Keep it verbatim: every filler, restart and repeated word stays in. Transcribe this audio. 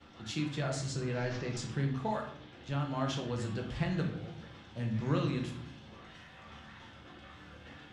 The Chief Justice of the United States Supreme Court. John Marshall was a dependable and brilliant